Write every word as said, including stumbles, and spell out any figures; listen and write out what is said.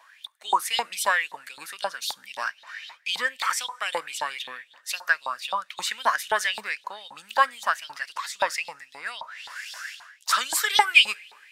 곳에 미사일 공격이 쏟아져 있습니다. 칠십오 발의 미사일을 쐈다고 하죠. 도심은 아수라장이 됐고 민간인 사상자도 다수 발생했는데요. 전술핵 얘기